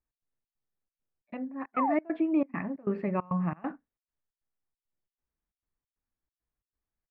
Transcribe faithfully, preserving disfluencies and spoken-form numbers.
Em th em thấy có chuyến đi thẳng từ Sài Gòn hả?